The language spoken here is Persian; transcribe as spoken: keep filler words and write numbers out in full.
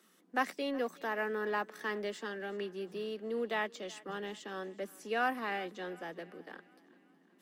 وقتی این دختران و لبخندشان را می‌دیدی، نور در چشمانشان بسیار هیجان زده بودند.